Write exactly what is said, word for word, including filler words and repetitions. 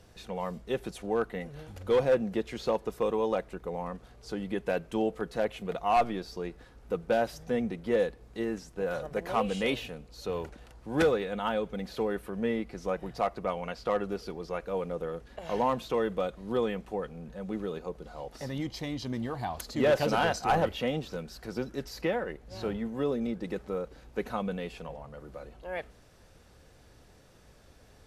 alarm, if it's working, mm-hmm. go ahead and get yourself the photoelectric alarm so you get that dual protection. But obviously, the best thing to get is the combination. the combination. So really an eye-opening story for me, because like we talked about when I started this, it was like, oh, another alarm story, but really important, and we really hope it helps. And then you changed them in your house too. Yes, because and of I, story. I have changed them because it, it's scary. Yeah. So you really need to get the, the combination alarm, everybody. All right.